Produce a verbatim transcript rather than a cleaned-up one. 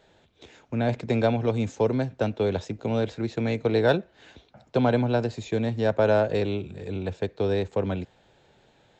Una vez que tengamos los informes, tanto de la S I P como del Servicio Médico Legal, tomaremos las decisiones ya para el, el efecto de formalización.